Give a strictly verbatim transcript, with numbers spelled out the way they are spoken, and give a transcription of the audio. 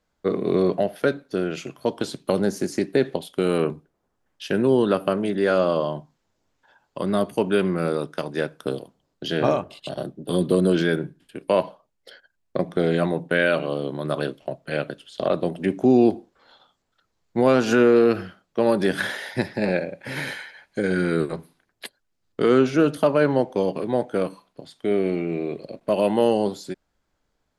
Euh, en fait, euh, je crois que c'est par nécessité parce que chez nous, la famille, il y a, on a un problème euh, cardiaque euh, j'ai- Ah, euh, dans, dans nos gènes, tu vois. Donc, euh, il y a mon père, euh, mon arrière-grand-père et tout ça. Donc, du coup, moi, je, comment dire, euh, euh, je travaille mon corps, mon cœur parce que euh, apparemment,